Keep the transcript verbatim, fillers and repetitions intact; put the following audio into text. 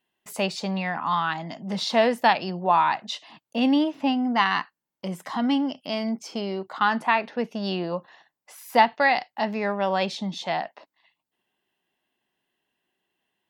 station you're on, the shows that you watch, anything that is coming into contact with you separate of your relationship,